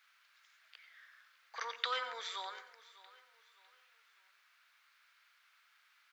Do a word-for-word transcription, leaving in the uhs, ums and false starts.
Крутой музон.